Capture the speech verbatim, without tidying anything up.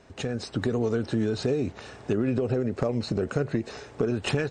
chance to get over there to U S A. They really don't have any problems in their country, but it's a chance